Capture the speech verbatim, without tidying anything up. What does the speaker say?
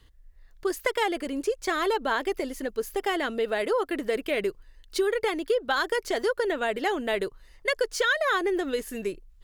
పుస్తకాల గురించి చాలా బాగా తెలిసిన పుస్తకాలు అమ్మేవాడు ఒకడు దొరికాడు. చూడటానికి బాగా చదువుకున్నవాడిలా ఉన్నాడు. నాకు చాలా ఆనందం వేసింది.